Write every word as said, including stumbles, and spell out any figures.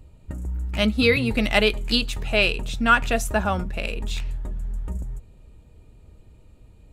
And here you can edit each page, not just the home page.